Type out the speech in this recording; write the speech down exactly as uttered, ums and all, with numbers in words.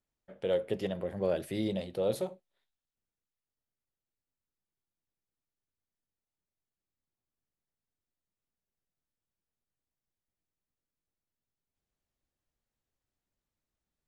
Pero ¿qué tienen, por ejemplo, delfines y todo eso?